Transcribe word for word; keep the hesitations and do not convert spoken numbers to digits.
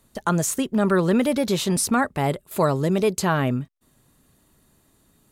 on the Sleep Number limited edition smart bed for a limited time.